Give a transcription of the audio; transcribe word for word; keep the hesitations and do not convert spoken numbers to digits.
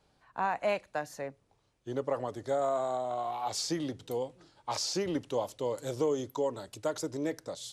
α, έκταση. Είναι πραγματικά ασύλληπτο, ασύλληπτο αυτό, εδώ η εικόνα. Κοιτάξτε την έκταση.